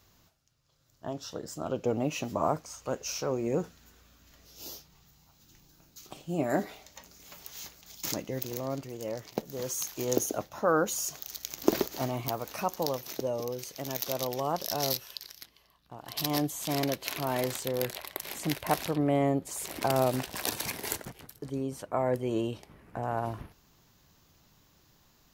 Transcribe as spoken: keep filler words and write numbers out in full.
Actually, it's not a donation box. Let's show you. Here, my dirty laundry there. This is a purse, and I have a couple of those, and I've got a lot of uh, hand sanitizer, some peppermints. Um, these are the uh,